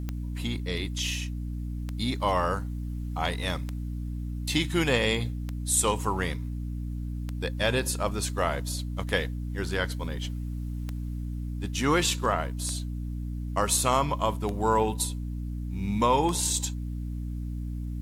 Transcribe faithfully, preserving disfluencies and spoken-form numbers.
P H E R I M. Tikkunei Soferim, the edits of the scribes. Okay, here's the explanation. The Jewish scribes are some of the world's most